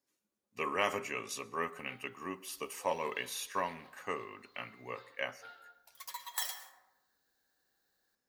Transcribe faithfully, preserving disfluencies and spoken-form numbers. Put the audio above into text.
The Ravagers are broken into groups that follow a strong code and work ethic.